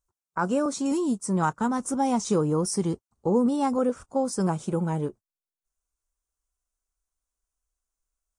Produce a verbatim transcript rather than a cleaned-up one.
上尾市唯一の赤松林を擁する大宮ゴルフコースが広がる。